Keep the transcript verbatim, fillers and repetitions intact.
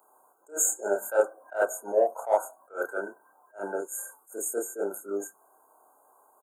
This in effect adds more cost burden and makes physicians lose